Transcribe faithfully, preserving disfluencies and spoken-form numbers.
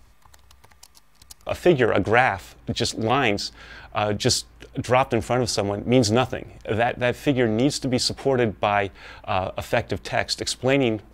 A figure, a graph, just lines, uh, just dropped in front of someone means nothing. That, that figure needs to be supported by uh, effective text explaining